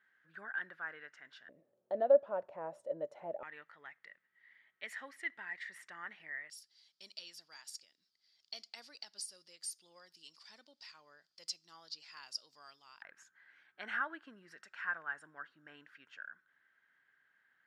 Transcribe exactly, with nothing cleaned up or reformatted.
Your Undivided Attention, another podcast in the TED Audio Collective, is hosted by Tristan Harris and Asa Raskin. And every episode they explore the incredible power that technology has over our lives and how we can use it to catalyze a more humane future.